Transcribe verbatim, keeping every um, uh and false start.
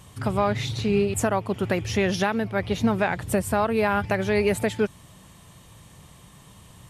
Co roku tutaj przyjeżdżamy po jakieś nowe akcesoria, także jesteśmy